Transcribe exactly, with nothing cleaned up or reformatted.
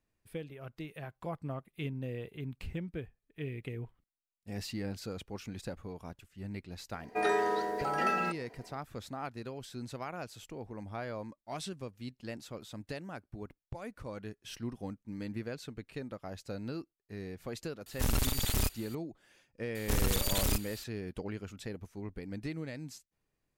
tilfældig, og det er godt nok en, øh, en kæmpe øh, gave. Jeg siger altså sportsjournalist her på Radio fire, Niklas Stein. Da der var i Katar for snart et år siden, så var der altså stor hurlumhej om også hvorvidt landshold som Danmark burde boykotte slutrunden, men vi valgte som bekendt at rejse derned øh, for i stedet at tage en politisk dialog øh, og en masse dårlige resultater på fodboldbanen. Men det er nu en anden